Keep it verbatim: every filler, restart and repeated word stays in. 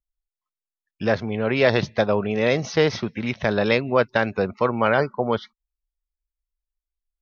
Las minorías estadounidenses utilizan la lengua tanto en forma oral como escrita.